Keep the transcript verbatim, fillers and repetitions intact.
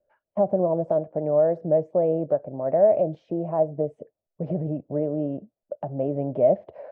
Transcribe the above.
health and wellness entrepreneurs, mostly brick and mortar. And she has this really, really amazing gift